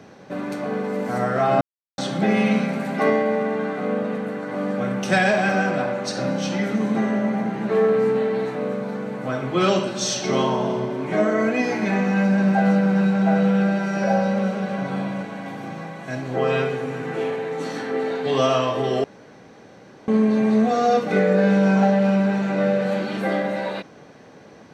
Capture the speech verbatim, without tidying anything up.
Arouse me, when can I touch you? When will this strong yearning end? And when will I hold you again?